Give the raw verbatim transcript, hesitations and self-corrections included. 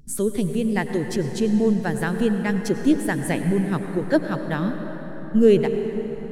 Số thành viên là tổ trưởng chuyên môn và giáo viên đang trực tiếp giảng dạy môn học của cấp học đó. Người đã